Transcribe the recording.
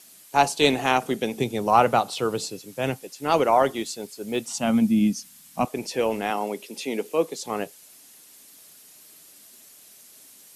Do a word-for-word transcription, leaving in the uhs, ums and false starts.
Past day and a half, we've been thinking a lot about services and benefits. And I would argue since the mid seventies up until now, and we continue to focus on it,